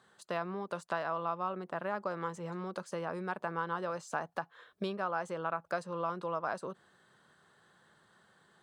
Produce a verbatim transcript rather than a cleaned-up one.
ja muutosta ja ollaan valmiita reagoimaan siihen muutokseen ja ymmärtämään ajoissa, että minkälaisilla ratkaisuilla on tulevaisuutta.